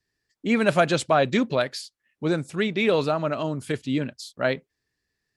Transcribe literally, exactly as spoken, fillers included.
Even if I just buy a duplex, within three deals, I'm going to own fifty units, right?